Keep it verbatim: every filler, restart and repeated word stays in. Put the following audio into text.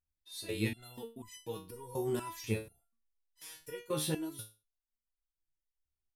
se jednalo už o druhou návštěvu. Triko se navzdory